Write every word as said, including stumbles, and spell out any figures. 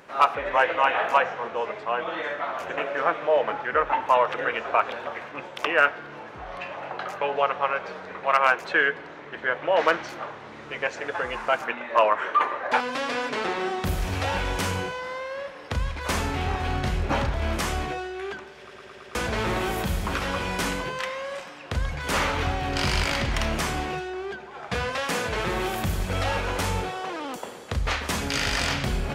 Happens like nice bicycles all the time. And if you have moments, you don't have power to bring it back. Here, go one hundred, one hundred two. If you have moments, you can still bring it back with the power.